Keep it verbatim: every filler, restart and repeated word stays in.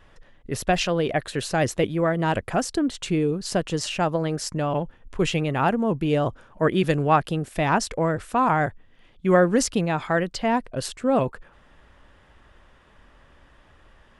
especially exercise that you are not accustomed to, such as shoveling snow, pushing an automobile, or even walking fast or far, you are risking a heart attack, a stroke,